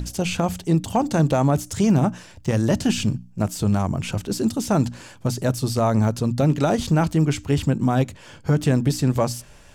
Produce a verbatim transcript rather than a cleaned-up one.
Meisterschaft in Trondheim damals Trainer der lettischen Nationalmannschaft. Ist interessant, was er zu sagen hatte. Und dann gleich nach dem Gespräch mit Mike hört ihr ein bisschen was